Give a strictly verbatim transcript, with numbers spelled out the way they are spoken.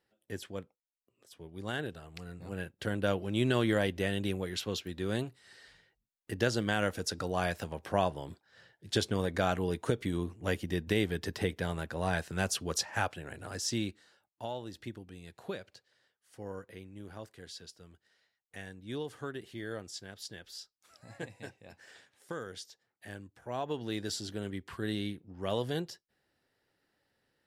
it's what that's what we landed on when yeah. when it turned out, when you know your identity and what you're supposed to be doing, it doesn't matter if it's a Goliath of a problem. Just know that God will equip you like he did David to take down that Goliath. And that's what's happening right now. I see all these people being equipped for a new healthcare system. And you'll have heard it here on Snap Snips yeah. first. And probably this is going to be pretty relevant